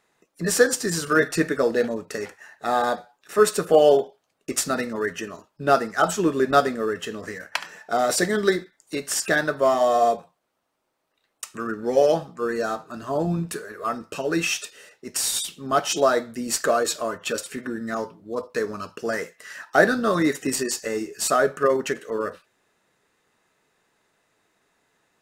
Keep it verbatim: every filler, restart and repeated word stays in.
In a sense, this is a very typical demo tape. Uh, first of all, it's nothing original. Nothing, absolutely nothing original here. Uh, secondly, it's kind of uh, very raw, very uh, unhoned, unpolished. It's much like these guys are just figuring out what they want to play. I don't know if this is a side project or